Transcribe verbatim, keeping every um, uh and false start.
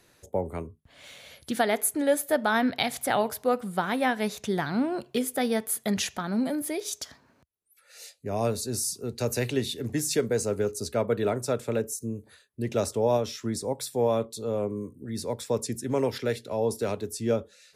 aufbauen kann. Die Verletztenliste beim F C Augsburg war ja recht lang. Ist da jetzt Entspannung in Sicht? Ja, es ist äh, tatsächlich ein bisschen besser wird's. Es gab ja die Langzeitverletzten, Niklas Dorsch, Reece Oxford. Ähm, Reece Oxford sieht's immer noch schlecht aus. Der hat jetzt hier